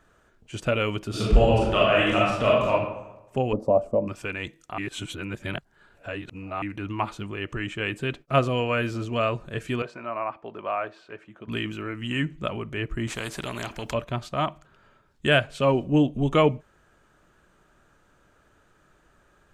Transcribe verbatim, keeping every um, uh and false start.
just head over to supporter.acast.com forward slash from the Finny. It's just anything you did massively appreciated. As always as well, if you're listening on an Apple device, if you could leave us a review, that would be appreciated on the Apple Podcast app. Yeah, so we'll we'll go